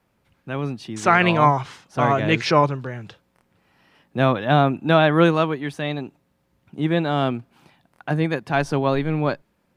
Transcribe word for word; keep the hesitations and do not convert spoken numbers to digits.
That wasn't cheesy. Signing off. Sorry, uh, Nick Schaltenbrand. No, um, no, I really love what you're saying, and even um, I think that ties so well. Even what